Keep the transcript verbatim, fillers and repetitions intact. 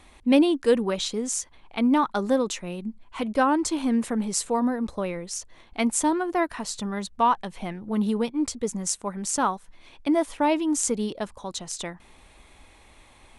Many good wishes, and not a little trade, had gone to him from his former employers, and some of their customers bought of him when he went into business for himself in the thriving city of Colchester.